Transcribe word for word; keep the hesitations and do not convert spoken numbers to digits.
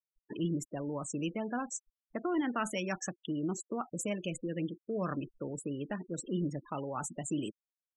ihmisten luo siliteltäväksi. Ja toinen taas ei jaksa kiinnostua ja selkeästi jotenkin kuormittuu siitä, jos ihmiset haluaa sitä silittää.